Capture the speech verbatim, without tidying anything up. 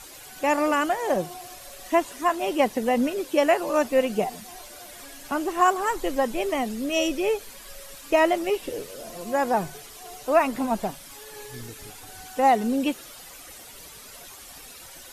yaralanıb, xəstəxanaya gətirilər, milisiyələr ona görə gəlin. Ancaq hal-hazırda deməm, meydi gəlinmiş rada, o enkamata. Bəli, Mingəçevir.